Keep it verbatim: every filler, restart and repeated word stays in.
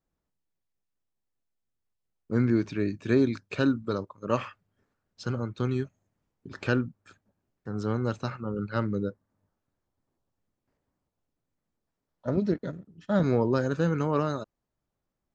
ويمبي وتري تري الكلب لو كان راح سان أنطونيو، الكلب، كان زماننا ارتحنا من الهم ده. أنا مدرك، أنا فاهم والله، أنا فاهم إن هو راهن.